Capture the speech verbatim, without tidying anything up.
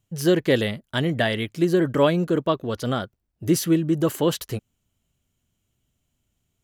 जर केलें आनी डायरेक्टली जर ड्रॉइंग करपाक वचनात, this will be the first thing